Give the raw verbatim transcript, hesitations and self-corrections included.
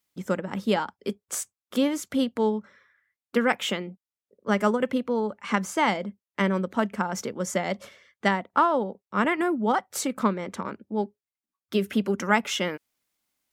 you thought about here. It gives people direction. Like a lot of people have said, and on the podcast it was said, that, oh, I don't know what to comment on. Well, give people direction.